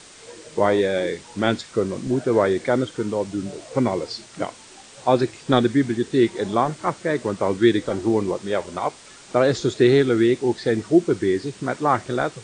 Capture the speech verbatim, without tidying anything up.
waar je mensen kunt ontmoeten, waar je kennis kunt opdoen, van alles. Ja. Als ik naar de bibliotheek in Landgraaf kijk, want daar weet ik dan gewoon wat meer vanaf, daar is dus de hele week ook zijn groepen bezig met laaggeletterd.